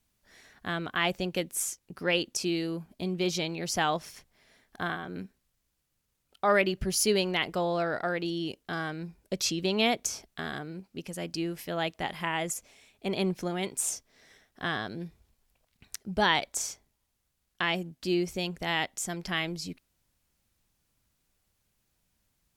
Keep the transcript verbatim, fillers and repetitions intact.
Um, I think it's great to envision yourself um, already pursuing that goal or already um, achieving it, um, because I do feel like that has an influence. Um, but I do think that sometimes you